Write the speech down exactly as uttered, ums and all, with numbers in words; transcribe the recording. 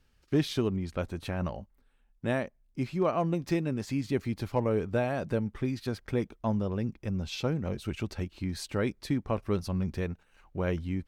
official newsletter channel. Now, if you are on LinkedIn and it's easier for you to follow there, then please just click on the link in the show notes, which will take you straight to Podfluence on LinkedIn, where you